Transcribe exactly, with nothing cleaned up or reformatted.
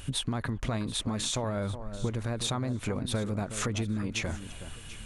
My complaints, my sorrow, would have had some influence over that frigid nature.